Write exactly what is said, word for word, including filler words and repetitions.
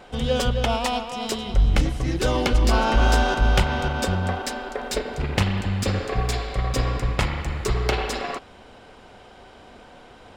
Your party, if you don't mind.